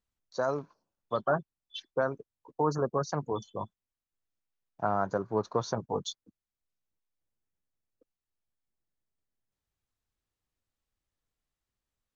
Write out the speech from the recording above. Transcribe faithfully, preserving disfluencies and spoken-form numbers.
चल बता। चल पूछ ले, क्वेश्चन पूछ लो। हाँ चल पूछ, क्वेश्चन पूछ।